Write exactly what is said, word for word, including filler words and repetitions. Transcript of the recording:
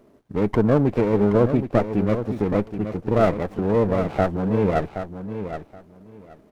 Le economiche e erotic patinettes electrice trova su ova harmonia.